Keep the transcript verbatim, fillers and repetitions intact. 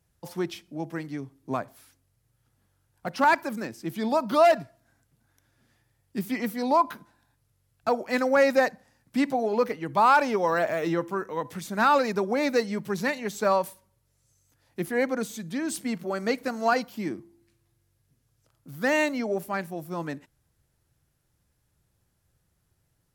which will bring you life. Attractiveness. If you look good, if you if you look in a way that people will look at your body or uh, your per, or personality, the way that you present yourself, if you're able to seduce people and make them like you, then you will find fulfillment.